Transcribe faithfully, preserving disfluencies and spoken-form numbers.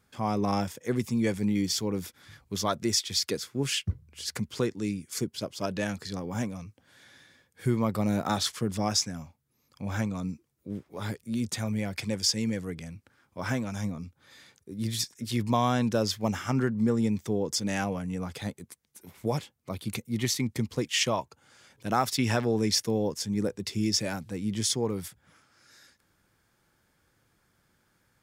entire life, everything you ever knew sort of was like this, just gets whoosh, just completely flips upside down because you're like, well, hang on, who am I going to ask for advice now? Or hang on, you tell me I can never see him ever again. Or hang on, hang on. You just, your mind does one hundred million thoughts an hour and you're like, hey, what? Like you, you're just in complete shock that after you have all these thoughts and you let the tears out, that you just sort of